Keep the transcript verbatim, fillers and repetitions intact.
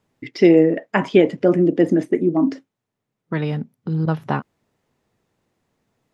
to adhere to building the business that you want. Brilliant. Love that.